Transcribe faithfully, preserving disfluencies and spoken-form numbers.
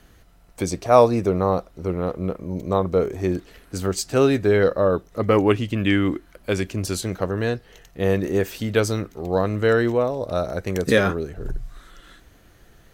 physicality. They're not. They're not. Not about his his versatility. They are about what he can do as a consistent cover man. And if he doesn't run very well, uh, I think that's yeah. gonna really hurt.